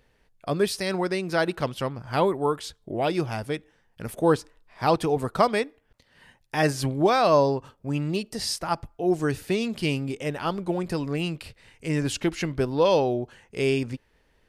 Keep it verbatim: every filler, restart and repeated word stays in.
understand where the anxiety comes from, how it works, why you have it, and of course, how to overcome it. As well, we need to stop overthinking, and I'm going to link in the description below a